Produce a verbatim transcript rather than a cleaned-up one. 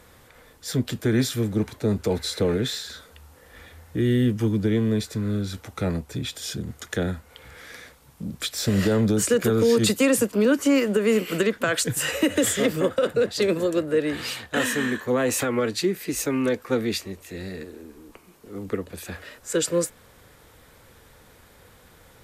съм китарист в групата на Told Stories и благодарим наистина за поканата и ще се така... Ще се надявам да... След така, около да си... четирийсет минути да видим дали пак ще, ще ми благодари. Аз съм Николай Самарджиев и съм на клавишните в групата. Всъщност